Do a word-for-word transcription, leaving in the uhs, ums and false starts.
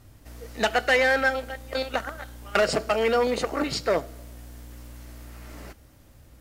Nakataya na ang kanyang lahat para sa Panginoong Jesucristo.